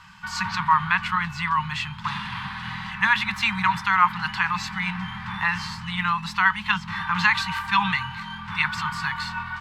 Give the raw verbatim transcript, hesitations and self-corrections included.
six of our Metroid Zero mission playthrough. Now, as you can see, we don't start off on the title screen as, you know, the start, because I was actually filming the episode six.